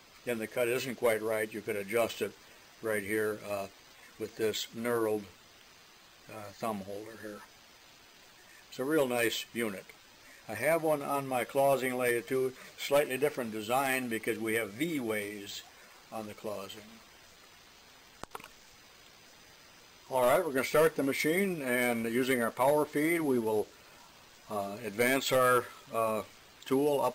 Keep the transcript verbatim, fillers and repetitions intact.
then the cut isn't quite right, you could adjust it right here uh, with this knurled uh, thumb holder here. It's a real nice unit. I have one on my clawsing lathe too, slightly different design because we have V-ways on the clawsing. Alright, we're going to start the machine, and using our power feed we will uh, advance our uh, tool up